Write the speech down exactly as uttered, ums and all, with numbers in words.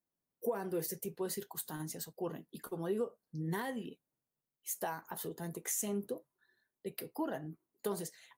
cuando este tipo de circunstancias ocurren. Y como digo, nadie está absolutamente exento de que ocurran. Entonces,